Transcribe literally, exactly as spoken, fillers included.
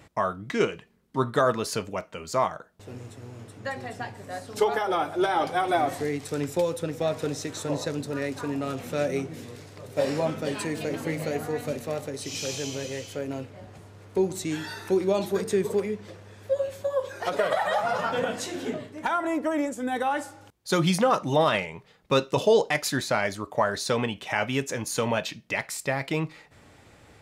are good, regardless of what those are. Don't taste that good, that's all. Talk out loud, loud, out loud. three, twenty-four, twenty-five, twenty-six, twenty-seven, twenty-eight, twenty-nine, thirty, thirty-one, thirty-two, thirty-three, thirty-four, thirty-five, thirty-six, thirty-seven, thirty-eight, thirty-nine, forty, forty-one, forty-two, forty, forty-four. Okay. How many ingredients in there, guys? So he's not lying, but the whole exercise requires so many caveats and so much deck stacking